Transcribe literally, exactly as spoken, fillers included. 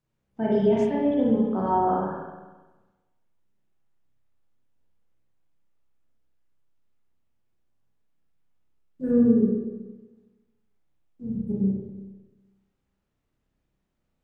ぱり癒されるのか。うん。うんうん。